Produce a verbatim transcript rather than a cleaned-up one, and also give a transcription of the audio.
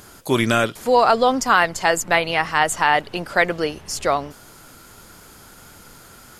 கூறினார். For a long time, Tasmania has had incredibly strong